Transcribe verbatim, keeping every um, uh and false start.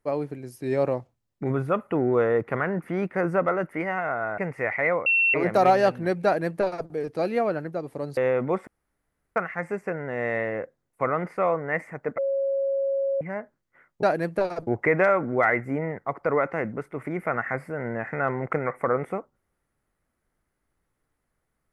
قوي في الزيارة. وبالظبط، وكمان في كذا بلد فيها أماكن سياحية طب وأثرية انت رأيك منها. نبدأ نبدأ بإيطاليا ولا نبدأ بفرنسا؟ آه، بص، أنا حاسس إن آه، فرنسا الناس هتبقى فيها نبدأ نبدأ وكده، وعايزين أكتر وقت هيتبسطوا فيه، فأنا حاسس إن إحنا ممكن نروح فرنسا.